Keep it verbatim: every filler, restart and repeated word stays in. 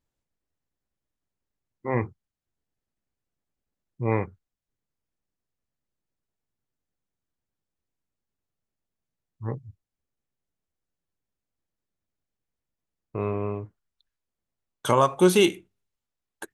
Hmm, hmm, hmm, hmm. Kalau aku sih